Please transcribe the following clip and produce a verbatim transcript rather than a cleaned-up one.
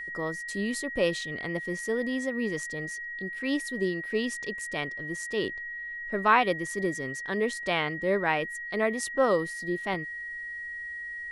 obstacles to usurpation and the facilities of resistance increase with the increased extent of the state, provided the citizens understand their rights and are disposed to defend